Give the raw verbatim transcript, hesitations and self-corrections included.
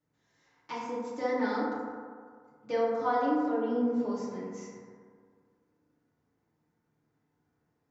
As it turned out, they were calling for reinforcements.